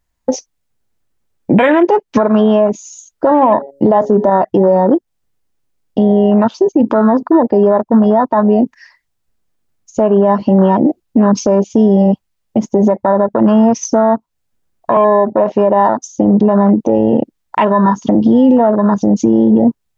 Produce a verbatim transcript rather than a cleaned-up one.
Realmente por mí es como la cita ideal. Y no sé si podemos como que llevar comida también. Sería genial. No sé si estés de acuerdo con eso o prefieras simplemente algo más tranquilo, algo más sencillo.